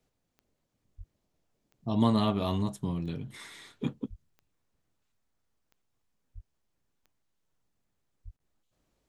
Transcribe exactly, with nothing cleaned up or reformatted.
Aman abi anlatma öyle.